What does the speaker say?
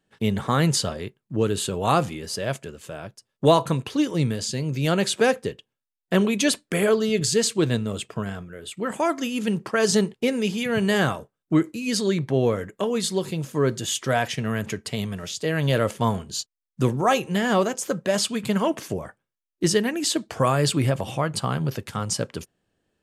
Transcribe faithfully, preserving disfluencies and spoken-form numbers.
in hindsight, what is so obvious after the fact, while completely missing the unexpected. And we just barely exist within those parameters. We're hardly even present in the here and now. We're easily bored, always looking for a distraction or entertainment or staring at our phones. The right now, that's the best we can hope for. Is it any surprise we have a hard time with the concept of